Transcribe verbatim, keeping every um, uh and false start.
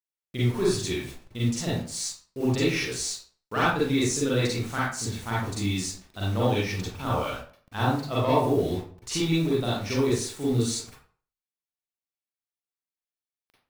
Inquisitive, intense, audacious, rapidly assimilating facts into faculties and knowledge into power, and, above all, teeming with that joyous fullness